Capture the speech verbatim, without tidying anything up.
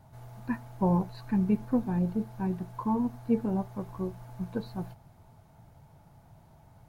Backports can be provided by the core developer group of the software.